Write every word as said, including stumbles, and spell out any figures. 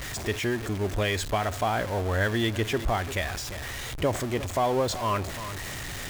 Stitcher, Google Play, Spotify, or wherever you get your podcasts. Don't forget to follow us on